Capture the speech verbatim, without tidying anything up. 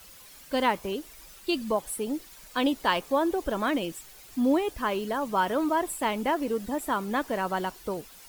Karate, kickboxing आणि तायक्वॉन्दो प्रमाणेच मुए थाईला वारंवार सँडा विरुद्ध सामना करावा लागतो.